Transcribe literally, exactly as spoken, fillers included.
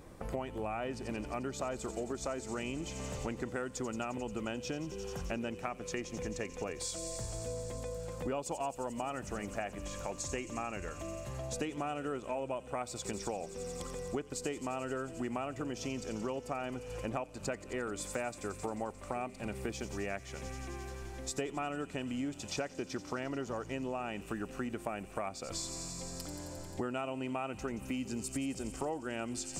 point lies in an undersized or oversized range when compared to a nominal dimension, and then compensation can take place. We also offer a monitoring package called State Monitor. State Monitor is all about process control. With the State Monitor, we monitor machines in real time and help detect errors faster for a more prompt and efficient reaction. State Monitor can be used to check that your parameters are in line for your predefined process. We're not only monitoring feeds and speeds and programs,